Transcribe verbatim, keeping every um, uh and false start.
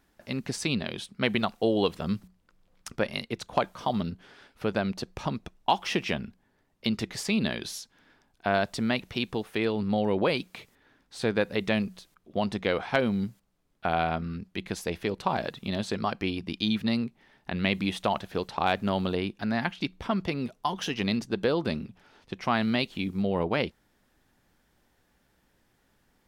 In casinos, maybe not all of them, but it's quite common for them to pump oxygen into casinos uh, to make people feel more awake so that they don't want to go home um, because they feel tired. You know, so it might be the evening and maybe you start to feel tired normally, and they're actually pumping oxygen into the building to try and make you more awake.